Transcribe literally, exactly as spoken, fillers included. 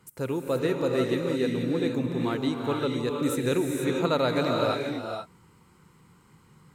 ತರು ಪದೇ ಪದೇ ಎಮ್ಮೆಯನ್ನು ಮೂಲೆ ಗುಂಪು ಮಾಡಿ ಕೊಲ್ಲಲು ಯತ್ನಿಸಿದರೂ ವಿಫಲರಾಗಲಿಲ್ಲ.